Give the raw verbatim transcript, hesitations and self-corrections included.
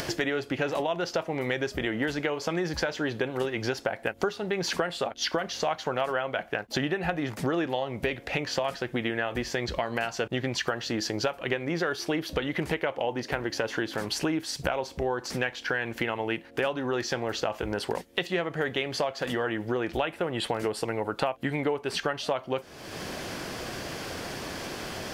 This video is because a lot of this stuff when we made this video years ago, some of these accessories didn't really exist back then. First one being scrunch socks. Scrunch socks were not around back then. So you didn't have these really long, big pink socks like we do now. These things are massive. You can scrunch these things up. Again, these are sleeves, but you can pick up all these kind of accessories from Sleeps, Battle Sports, Next Trend, Phenom Elite. They all do really similar stuff in this world. If you have a pair of game socks that you already really like though, and you just want to go with something over top, you can go with the scrunch sock look.